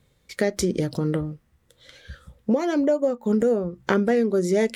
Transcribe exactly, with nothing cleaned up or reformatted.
kati ya kondoo. Mwana mdogo wa kondoo ambaye ngozi yake